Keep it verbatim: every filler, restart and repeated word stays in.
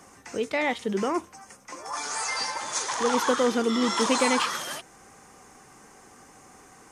Oi, internet, tudo bom? Toda vez que eu tô usando o Bluetooth, a internet